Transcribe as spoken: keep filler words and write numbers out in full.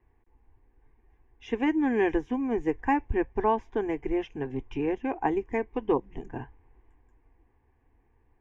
Še vedno ne razumem, zakaj preprosto ne greš na večerjo ali kaj podobnega.